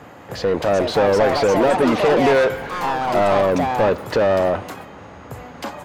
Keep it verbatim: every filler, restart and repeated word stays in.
at the same time. So like I said, not that you can't do it, um, but uh,